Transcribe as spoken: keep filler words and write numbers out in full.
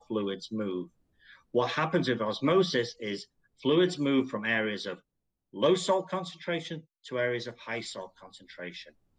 fluids move. What happens with osmosis is fluids move from areas of low salt concentration to areas of high salt concentration.